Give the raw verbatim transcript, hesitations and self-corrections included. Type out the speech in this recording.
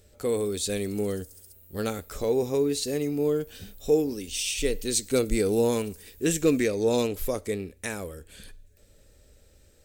co-host anymore. We're not co-hosts anymore. Holy shit, this is gonna be a long, this is gonna be a long fucking hour.